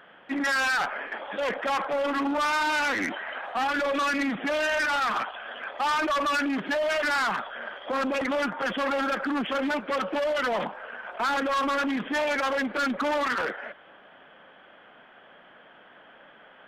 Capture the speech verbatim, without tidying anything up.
Escapó Uruguay. A lo Manicera. A lo Manicera. Cuando el golpe sobre la cruz salió el portero. A lo Manicera, Bentancur.